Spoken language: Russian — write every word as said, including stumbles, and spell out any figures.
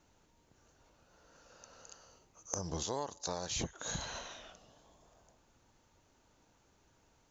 обзор тачек